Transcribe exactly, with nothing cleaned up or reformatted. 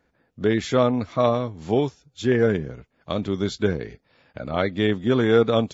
Bashan ha voth Jair, unto this day. And I gave Gilead unto